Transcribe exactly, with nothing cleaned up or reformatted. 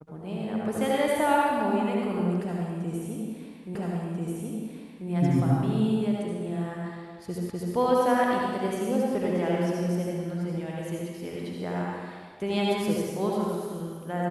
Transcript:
moneda. Pues él estaba como bien económicamente, sí, económicamente, sí. Tenía su familia, tenía su, su esposa y tres hijos, pero ya los hijos eran unos señores, ellos, ellos ya tenían sus esposos, sus, las